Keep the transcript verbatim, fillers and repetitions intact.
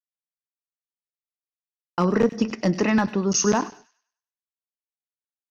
Aurretik entrenatu duzula?